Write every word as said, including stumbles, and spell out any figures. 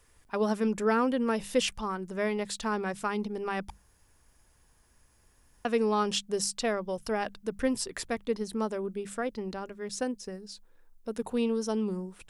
I will have him drowned in my fish pond the very next time I find him in my apartment. Having launched this terrible threat, the prince expected his mother would be frightened out of her senses, but the queen was unmoved.